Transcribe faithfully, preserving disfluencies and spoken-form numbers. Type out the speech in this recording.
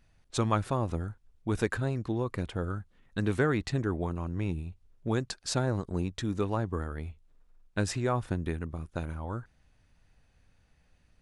So my father, with a kind look at her, and a very tender one on me, went silently to the library, as he often did about that hour.